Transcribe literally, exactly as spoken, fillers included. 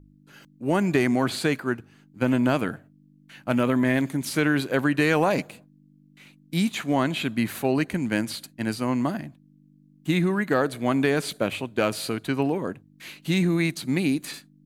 one day more sacred than another. Another man considers every day alike. Each one should be fully convinced in his own mind. He who regards one day as special does so to the Lord. He who eats meat